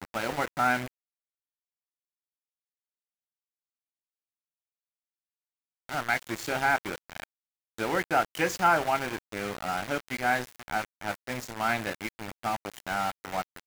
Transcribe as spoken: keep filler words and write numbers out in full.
Play one more time. I'm actually so happy with that. So it worked out just how I wanted it to. Uh, I hope you guys have, have things in mind that you can accomplish now after watching